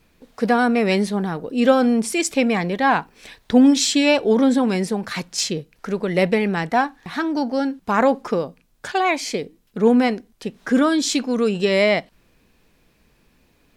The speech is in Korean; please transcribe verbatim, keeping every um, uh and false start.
그 다음에 왼손하고 이런 시스템이 아니라 동시에 오른손 왼손 같이 그리고 레벨마다 한국은 바로크, 클래식, 로맨틱 그런 식으로 이게